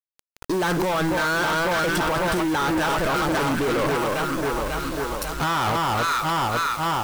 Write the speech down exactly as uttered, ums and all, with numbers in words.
La gonna è tipo attillata, però fa un velo. Ah, ah, ah, ah.